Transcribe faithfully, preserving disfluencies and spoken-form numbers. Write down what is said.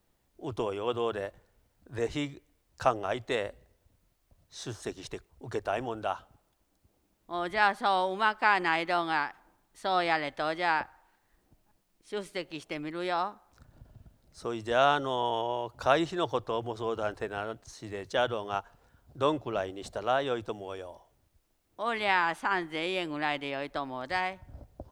宇土陽道でぜひ考えて出席して受けたいもんだ。おじゃあそううまかないのがそうやれとじゃあ出席してみるよ。それじゃあ、あの会費のことも相談せなしでじゃろうがどんくらいにしたらよいと思うよ。おりゃさんぜんえんぐらいでよいと思うだい。